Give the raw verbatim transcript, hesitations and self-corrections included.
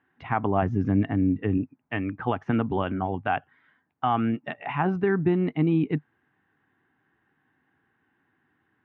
metabolizes and, and, and, and collects in the blood and all of that. Um, has there been any... It,